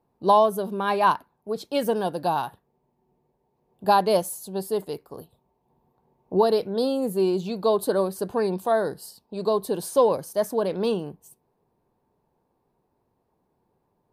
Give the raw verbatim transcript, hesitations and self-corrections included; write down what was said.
laws of Ma'at, which is another god, goddess specifically. What it means is you go to the supreme first. You go to the source. That's what it means.